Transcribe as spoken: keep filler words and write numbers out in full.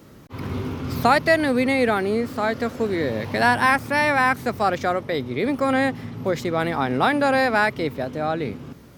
سایت نوین ایرانی سایت خوبیه که در اسرع وقت سفارش‌ها رو پیگیری میکنه، پشتیبانی آنلاین داره و کیفیت عالی.